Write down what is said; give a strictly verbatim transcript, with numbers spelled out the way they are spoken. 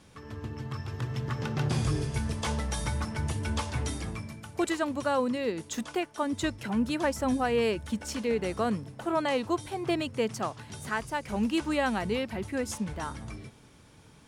호주 정부가 오늘 주택 건축 경기 활성화에 기치를 내건 코로나십구 팬데믹 대처 사 차 경기 부양안을 발표했습니다.